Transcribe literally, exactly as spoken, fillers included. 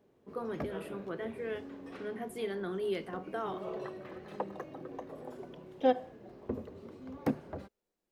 更稳定的生活，但是可能他自己的能力也达不到。对。